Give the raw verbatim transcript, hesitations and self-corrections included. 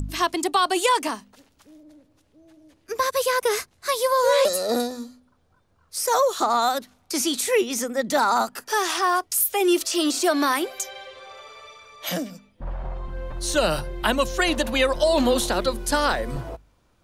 happened to Baba Yaga? Baba Yaga, are you all right? Uh, so hard to see trees in the dark. Perhaps then you've changed your mind? Sir, I'm afraid that we are almost out of time.